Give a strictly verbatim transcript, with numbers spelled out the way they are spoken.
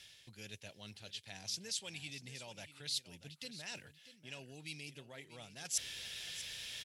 good at that one touch pass. And this one, he didn't hit all that crisply, but it didn't matter. You know, Wobbe made the right run. That's